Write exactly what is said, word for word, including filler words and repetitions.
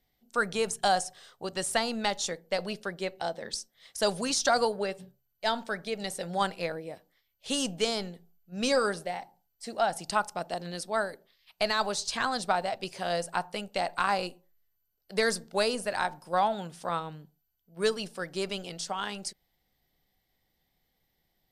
forgives us with the same metric that we forgive others. So if we struggle with unforgiveness in one area, he then mirrors that to us. He talks about that in his word. And I was challenged by that because I think that I, there's ways that I've grown from really forgiving and trying to